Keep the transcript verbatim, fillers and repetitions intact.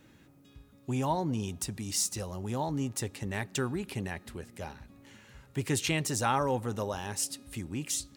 We all need to be still, and we all need to connect or reconnect with God. Because chances are over the last few weeks,